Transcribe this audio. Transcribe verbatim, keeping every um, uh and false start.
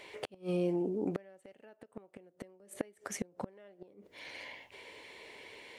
que, bueno, hace rato como que no tengo esta discusión con alguien.